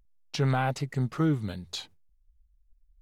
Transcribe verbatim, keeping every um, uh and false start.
Dramatic improvement.